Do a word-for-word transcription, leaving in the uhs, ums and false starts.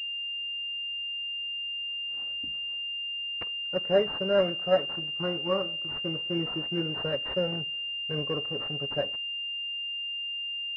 Okay, so now we've collected the paintwork, I'm just going to finish this middle section, then we've got to put some protection.